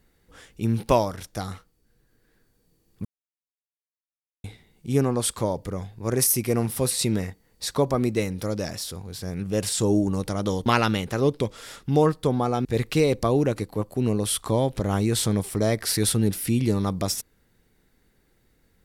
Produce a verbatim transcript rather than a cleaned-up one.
importa? Io non lo scopro, vorresti che non fossi me, scopami dentro adesso. Questo è il verso uno tradotto malamente, tradotto molto malamente, perché hai paura che qualcuno lo scopra. Io sono Flex, io sono il figlio non abbastanza.